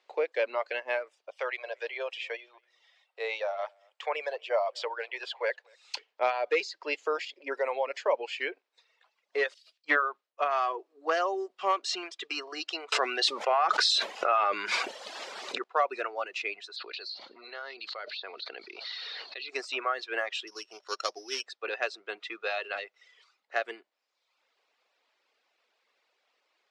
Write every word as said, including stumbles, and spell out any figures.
quick. I'm not going to have a thirty minute video to show you a uh, twenty minute job, so we're going to do this quick. Uh, basically, first you're going to want to troubleshoot. If your uh, well pump seems to be leaking from this box, um, you're probably going to want to change the switch. That's ninety-five percent what it's going to be. As you can see, mine's been actually leaking for a couple weeks, but it hasn't been too bad, and I haven't